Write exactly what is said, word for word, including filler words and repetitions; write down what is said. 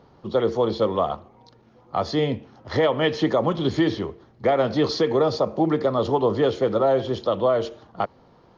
do telefone celular. Assim, realmente fica muito difícil garantir segurança pública nas rodovias federais e estaduais.